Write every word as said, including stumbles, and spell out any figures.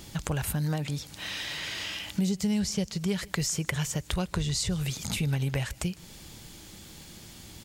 pour la fin de ma vie. Mais je tenais aussi à te dire que c'est grâce à toi que je survis. Tu es ma liberté.